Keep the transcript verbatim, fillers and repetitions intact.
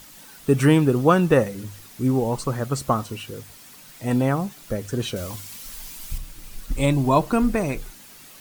the dream that one day we will also have a sponsorship. And now, back to the show. And welcome back